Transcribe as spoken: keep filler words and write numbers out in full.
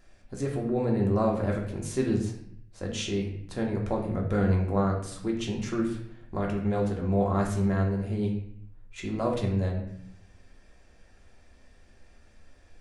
As if a woman in love ever considers, said she, turning upon him a burning glance, which, in truth, might have melted a more icy man than he. She loved him then.